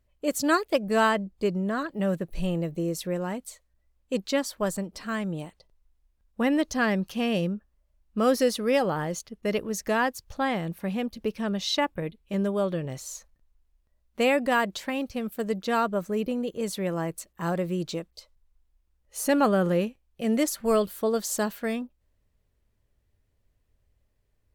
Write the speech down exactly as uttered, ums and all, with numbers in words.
It's not that God did not know the pain of the Israelites. It just wasn't time yet. When the time came, Moses realized that it was God's plan for him to become a shepherd in the wilderness. There God trained him for the job of leading the Israelites out of Egypt. Similarly, in this world full of suffering,